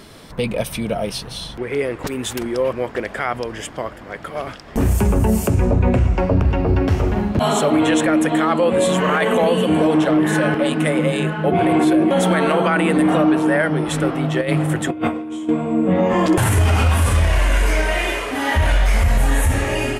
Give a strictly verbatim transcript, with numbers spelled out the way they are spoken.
Big F you to ISIS. We're here in Queens, New York. I'm walking to Cabo, just parked my car. So we just got to Cabo. This is what I call the blowjob set, aka opening set. It's when nobody in the club is there, but you're still DJing for two hours.